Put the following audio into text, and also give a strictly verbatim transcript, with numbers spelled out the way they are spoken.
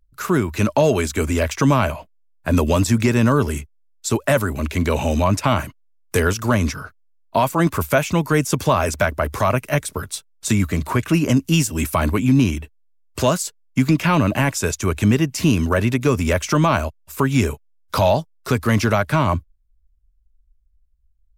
Crew can always go the extra mile, and the ones who get in early so everyone can go home on time. There's Grainger, offering professional-grade supplies backed by product experts so you can quickly and easily find what you need. Plus, you can count on access to a committed team ready to go the extra mile for you. Call, click Grainger dot com.